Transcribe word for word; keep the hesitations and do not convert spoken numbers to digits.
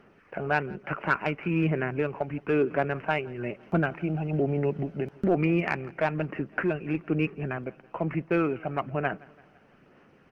ทางด้านทักษะ ไอ ที หั่นน่ะเรื่องคอมพิวเตอร์การนำใช้นี่แหละหัวหน้าทีมเฮายังบ่มีโน้ตบุ๊กเด้บ่มีอันการบันทึกเครื่องอิเล็กทรอนิกส์หั่นน่ะแบบคอมพิวเตอร์สำหรับหัวหน้า